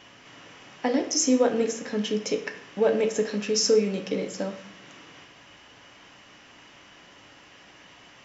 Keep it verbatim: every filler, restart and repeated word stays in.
I like to see what makes the country tick, what makes the country so unique in itself.